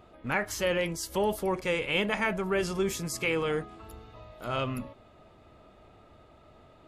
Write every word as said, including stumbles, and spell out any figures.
max settings, full four K, and I have the resolution scaler. Um,